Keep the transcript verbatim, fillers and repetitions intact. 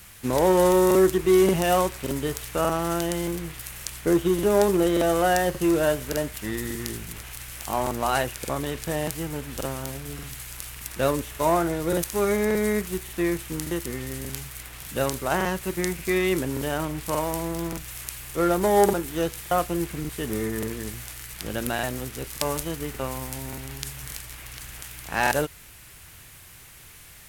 more to be helped and despised, for she's only a lass who has ventured on life's stormy path ill advised. Don't scorn her with words that's fierce and bitter, don't laugh at her shame and downfall. For a moment just stop and consider that a man was the cause of it all. At a